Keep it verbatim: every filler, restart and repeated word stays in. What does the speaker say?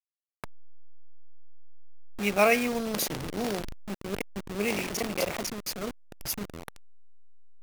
يبرا يون مسلم هو نوري الانسان قال حسن مسلم